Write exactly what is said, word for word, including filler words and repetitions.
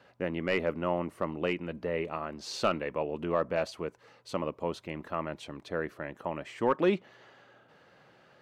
than you may have known from late in the day on Sunday. But we'll do our best with some of the post-game comments from Terry Francona shortly.